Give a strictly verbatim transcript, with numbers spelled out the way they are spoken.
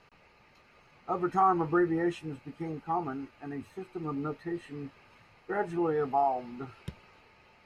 Over time, abbreviations became common, and a system of notation gradually evolved.